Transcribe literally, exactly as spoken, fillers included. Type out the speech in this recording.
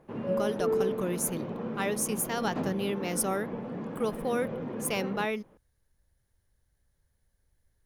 জংগল দখল কৰিছিল আৰু চিছাৱাটনীৰ মেজৰ ক্ৰফৰ্ড চেম্বাৰলেনে